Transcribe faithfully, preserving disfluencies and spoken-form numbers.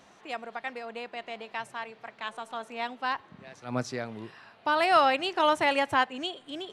Yang merupakan B O D P T Dekasari Perkasa. Selamat siang Pak. Ya, selamat siang Bu. Pak Leo, ini kalau saya lihat saat ini, ini